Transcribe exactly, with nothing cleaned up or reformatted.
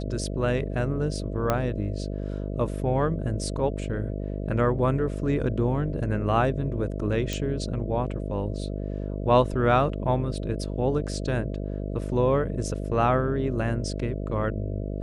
display endless varieties of form and sculpture, and are wonderfully adorned and enlivened with glaciers and waterfalls, while throughout almost its whole extent the floor is a flowery landscape garden.